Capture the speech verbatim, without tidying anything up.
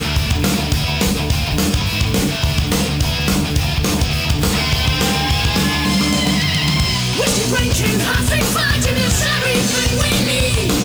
Drinking hot, fighting is everything we need.